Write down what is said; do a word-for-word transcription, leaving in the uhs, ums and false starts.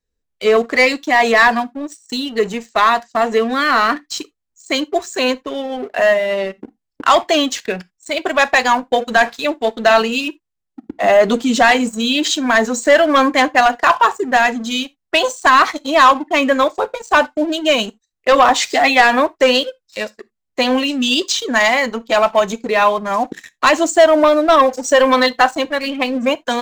eu creio que a I A não consiga, de fato, fazer uma arte cem por cento é, autêntica. Sempre vai pegar um pouco daqui, um pouco dali, é, do que já existe, mas o ser humano tem aquela capacidade de pensar em algo que ainda não foi pensado por ninguém. Eu acho que a I A não tem, eu, tem um limite, né, do que ela pode criar ou não, mas o ser humano não. O ser humano está sempre ali reinventando